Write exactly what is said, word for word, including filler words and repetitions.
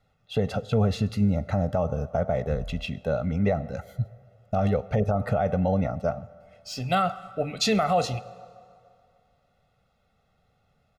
所以就会是今年看得到的白白的、橘橘的、明亮的，然后有配上可爱的猫娘这样。是，那我们其实蛮好奇。